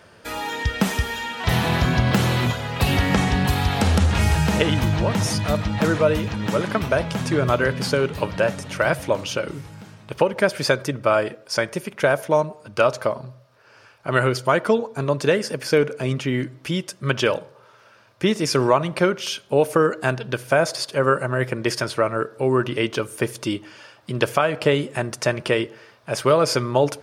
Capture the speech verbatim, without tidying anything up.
Hey, what's up everybody, and welcome back to another episode of That Triathlon Show, the podcast presented by scientific triathlon dot com. I'm your host Michael, and on today's episode I interview Pete Magill. Pete is a running coach, author, and the fastest ever American distance runner over the age of fifty in the five K and ten K, as well as a multiple